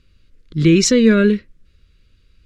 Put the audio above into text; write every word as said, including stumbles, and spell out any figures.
Læserjolle